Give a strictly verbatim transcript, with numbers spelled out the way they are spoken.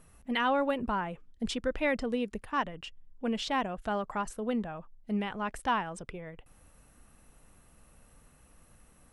An hour went by, and she prepared to leave the cottage, when a shadow fell across the window, and Matlock Styles appeared.